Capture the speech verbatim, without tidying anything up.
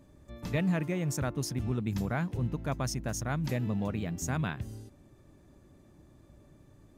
Dan harga yang seratus ribu lebih murah untuk kapasitas RAM dan memori yang sama.